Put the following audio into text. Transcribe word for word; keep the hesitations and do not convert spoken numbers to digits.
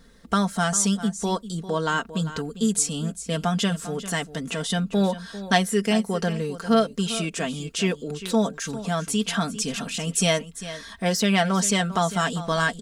爆发新一波伊波拉病毒疫情，联邦政府在本周宣布，来自该国的旅客必须转移至五座主要机场接受筛检。而虽然洛县爆发伊波拉